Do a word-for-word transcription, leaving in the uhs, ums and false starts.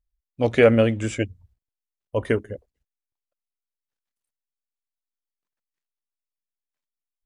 Ok, Amérique du Sud. Ok, ok.